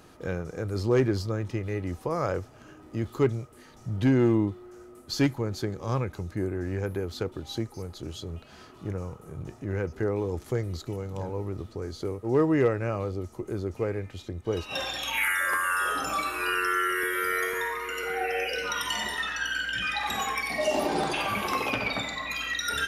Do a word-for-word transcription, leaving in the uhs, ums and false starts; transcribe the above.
And, and as late as nineteen eighty-five, you couldn't do sequencing on a computer. You had to have separate sequencers, and you know, and you had parallel things going all over the place. So where we are now is a, is a quite interesting place.